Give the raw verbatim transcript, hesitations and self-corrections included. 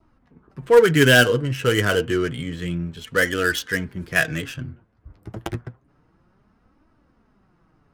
Before we do that, let me show you how to do it using just regular string concatenation.